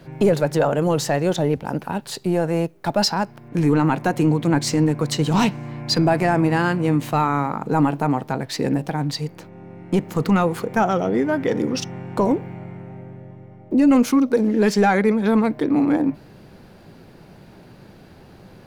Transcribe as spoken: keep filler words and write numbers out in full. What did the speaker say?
I els vaig veure molt serios allí plantats. I jo dic, què ha passat? Diu, la Marta ha tingut un accident de cotxe. I jo, ai! Se'm va quedar mirant i em fa la Marta ha mort a l'accident de trànsit. I et fot una bufetada a la vida que dius, com? Jo no em surten les llàgrimes en aquell moment.